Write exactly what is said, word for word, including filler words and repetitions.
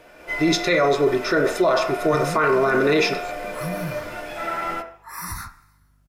These tails will be trimmed flush before the final lamination.